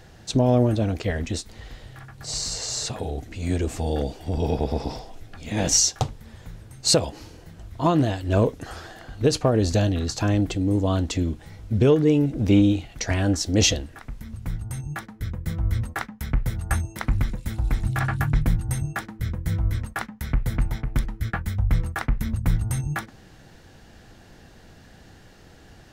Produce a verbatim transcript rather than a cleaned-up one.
Smaller ones, I don't care. Just so beautiful. Oh, yes. So, on that note, this part is done. It is time to move on to building the transmission.